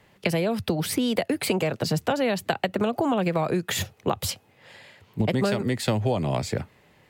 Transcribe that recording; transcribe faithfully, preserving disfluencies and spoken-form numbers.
Ja se johtuu siitä yksinkertaisesta asiasta, että meillä on kummallakin vaan yksi lapsi. Mutta miksi, on, miksi se on huono asia?